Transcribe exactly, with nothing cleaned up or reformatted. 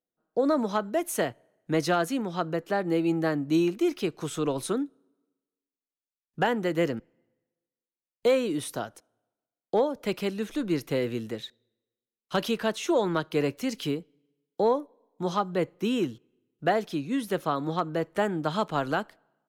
Ona muhabbetse mecazi muhabbetler nevinden değildir ki kusur olsun. Ben de derim, ey üstad, o tekellüflü bir tevildir. Hakikat şu olmak gerektir ki, o muhabbet değil, belki yüz defa muhabbetten daha parlak,